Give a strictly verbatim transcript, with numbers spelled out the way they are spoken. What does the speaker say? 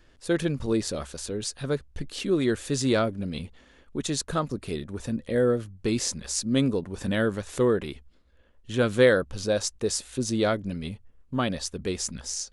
Certain police officers have a peculiar physiognomy, which is complicated with an air of baseness mingled with an air of authority. Javert possessed this physiognomy minus the baseness.